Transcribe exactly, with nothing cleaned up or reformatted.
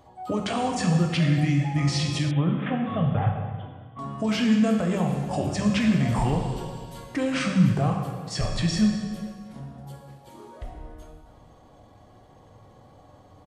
我超强的治愈力令细菌闻风丧胆。我是云南白药口腔治愈礼盒，专属你的小巨星。